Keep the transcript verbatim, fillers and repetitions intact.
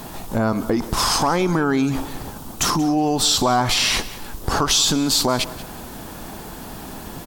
um, a primary tool slash person slash